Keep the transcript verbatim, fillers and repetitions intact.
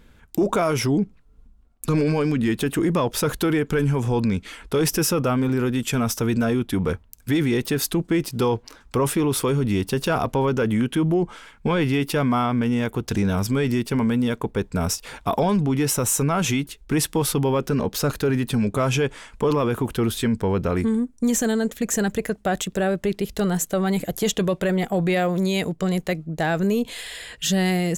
ukážu tomu môjmu dieťaťu iba obsah, ktorý je pre ňoho vhodný. To isté sa dá, milí rodičia, nastaviť na YouTube. Vy viete vstúpiť do profilu svojho dieťaťa a povedať YouTube, moje dieťa má menej ako trinásť, moje dieťa má menej ako pätnásť. A on bude sa snažiť prispôsobovať ten obsah, ktorý deťom ukáže podľa veku, ktorú ste mu povedali. Mm-hmm. Mne sa na Netflixe napríklad páči práve pri týchto nastavovaniach, a tiež to bol pre mňa objav nie úplne tak dávny, že